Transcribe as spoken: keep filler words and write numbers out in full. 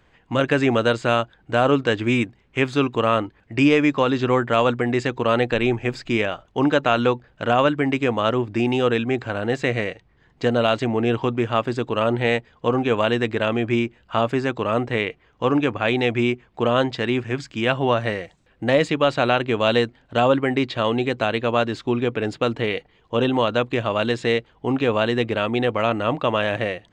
मरकज़ी मदरसा Darul तजवीद हिफ्ज़ुल Quran D A V college road Rawalpindi से कुरान करीम हिफ्ज़ किया। उनका ताल्लुक रावलपिंडी के मारूफ दीनी और इल्मी घराने से है। जनरल आसिम मुनीर खुद भी हाफिज़ कुरान हैं और उनके वालिद गिरामी भी हाफिज़ कुरान थे और उनके भाई ने भी कुरान शरीफ हिफ्ज़ किया हुआ है। नए सिपा सालार के वालिद रावलपिंडी छावनी के तारिकाबाद स्कूल के प्रिंसिपल थे और इल्म अदब के हवाले से उनके वालिद गिरामी ने बड़ा नाम कमाया है।